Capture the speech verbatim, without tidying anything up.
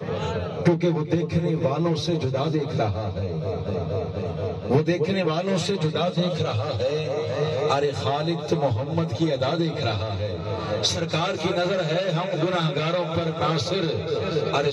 क्योंकि वो देखने वालों से जुदा देख रहा है, वो देखने वालों से जुदा देख रहा है। अरे खालिक तो मोहम्मद की अदा देख रहा है, सरकार की नजर है हम गुनाहगारों पर नासिर। अरे